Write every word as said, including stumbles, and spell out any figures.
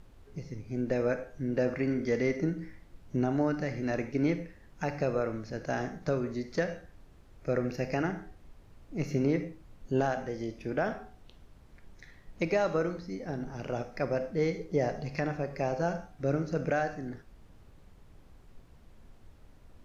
Hindabrin jedheetin namoota hin argineef akka barumsa ta'u jecha barumsa kana isiniif laadha jechuudha. Egaa barumsi an arraaf qabadhee dhiyaadhe kana fakkaata. Barumsa biraatiin